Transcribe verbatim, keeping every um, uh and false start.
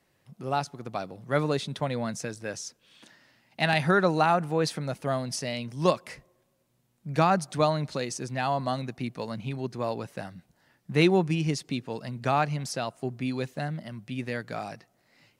The last book of the Bible, Revelation twenty-one, says this. And I heard a loud voice from the throne saying, look, God's dwelling place is now among the people, and he will dwell with them. They will be his people, and God himself will be with them and be their God.